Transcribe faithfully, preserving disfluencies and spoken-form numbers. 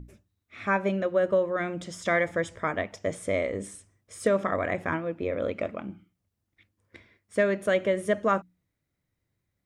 having the wiggle room to start a first product, this is so far what I found would be a really good one. So it's like a Ziploc